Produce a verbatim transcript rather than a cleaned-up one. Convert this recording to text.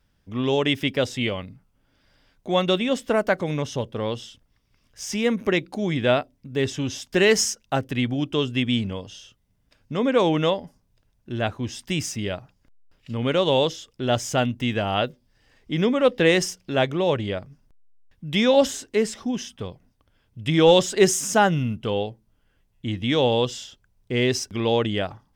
Glorificación. Cuando Dios trata con nosotros, siempre cuida de sus tres atributos divinos. Número uno, la justicia. Número dos, la santidad. Y número tres, la gloria. Dios es justo, Dios es santo y Dios es gloria.